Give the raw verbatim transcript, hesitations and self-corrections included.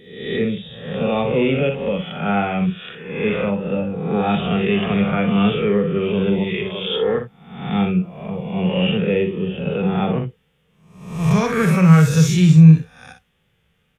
It's a lot of it, but um, we felt that last twenty, twenty-five minutes we were, there was only one team to score, and unfortunately it just didn't happen. Hawker Fun House this season